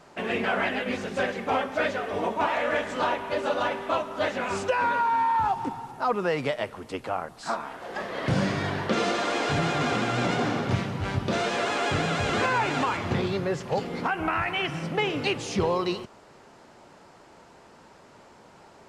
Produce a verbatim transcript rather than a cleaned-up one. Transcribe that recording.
Our enemies are searching for treasure. Oh, pirate's life is a life of pleasure. Stop! How do they get equity cards? Ah. Hey, my name is Hook. And mine is Smee. It's surely...